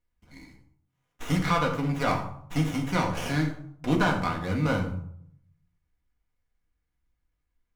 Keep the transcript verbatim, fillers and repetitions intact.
其他的宗教及其教师不但把人们